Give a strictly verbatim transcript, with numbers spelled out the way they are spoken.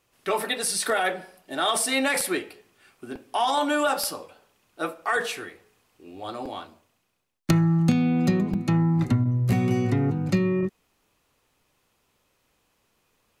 Don't forget to subscribe, and I'll see you next week with an all-new episode of Archery one oh one.